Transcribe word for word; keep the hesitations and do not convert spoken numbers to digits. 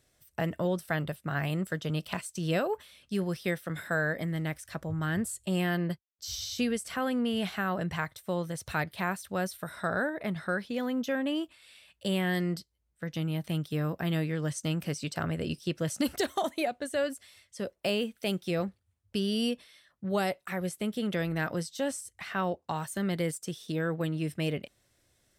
an old friend of mine, Virginia Castillo. You will hear from her in the next couple months. And she was telling me how impactful this podcast was for her and her healing journey. And Virginia, thank you. I know you're listening because you tell me that you keep listening to all the episodes. So A, thank you. B, what I was thinking during that was just how awesome it is to hear when you've made an